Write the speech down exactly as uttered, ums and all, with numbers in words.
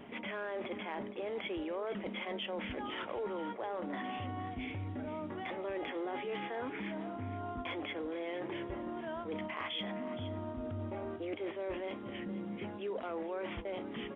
It's time to tap into your potential for total wellness and learn to love yourself and to live with passion. You deserve it. You are worth it.